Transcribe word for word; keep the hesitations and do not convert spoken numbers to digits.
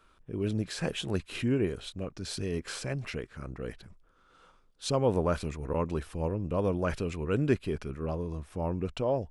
It was an exceptionally curious, not to say eccentric, handwriting. Some of the letters were oddly formed, other letters were indicated rather than formed at all.